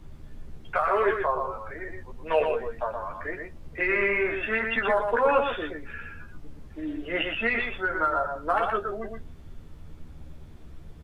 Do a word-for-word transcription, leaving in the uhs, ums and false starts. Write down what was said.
второй палаты, новой палаты. И все эти вопросы, естественно, надо будет